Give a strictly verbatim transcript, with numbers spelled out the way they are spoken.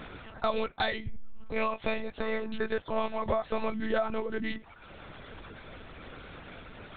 I want I, you know what I'm saying, saying, this song about some of you, y'all know what it is.